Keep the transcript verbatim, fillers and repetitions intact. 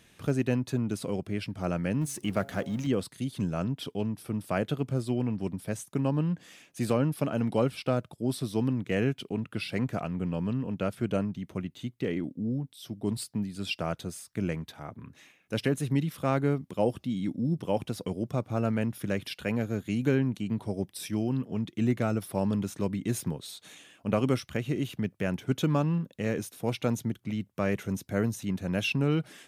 Präsidentin des Europäischen Parlaments, Eva Kaili aus Griechenland, und fünf weitere Personen wurden festgenommen. Sie sollen von einem Golfstaat große Summen Geld und Geschenke angenommen und dafür dann die Politik der E U zugunsten dieses Staates gelenkt haben. Da stellt sich mir die Frage, braucht die E U, braucht das Europaparlament vielleicht strengere Regeln gegen Korruption und illegale Formen des Lobbyismus? Und darüber spreche ich mit Bernd Hüttemann. Er ist Vorstandsmitglied bei Transparency International